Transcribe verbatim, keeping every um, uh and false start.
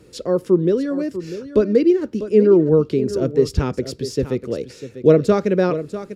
are familiar with, but maybe not the inner workings of this topic specifically. What I'm talking about